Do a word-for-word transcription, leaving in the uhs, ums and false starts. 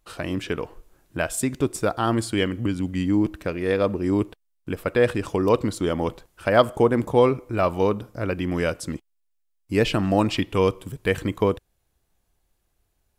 חיים שלו. להשיג תוצאה מסוימת בזוגיות, קריירה, בריאות, לפתח יכולות מסוימות, חייב קודם כל לעבוד על הדימוי העצמי. יש המון שיטות וטכניקות